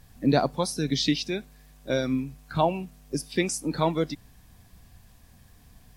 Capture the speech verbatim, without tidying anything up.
in der Apostelgeschichte. Ähm, kaum ist Pfingsten, kaum wird die